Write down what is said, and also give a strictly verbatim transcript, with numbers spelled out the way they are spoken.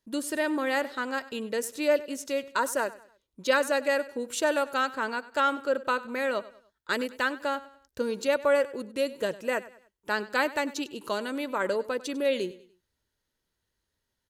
दुसरें म्हळ्यार हांगा इंडस्ट्रियल इस्टेट आसात ज्या जाग्यार खुबश्या लोकांक हांगा काम करपाक मेळ्ळो आनी तांकां थंय जे पळय उद्देग घातल्यात तांकांय तांची इकॉनॉमी वाडोवपाची मेळ्ळी.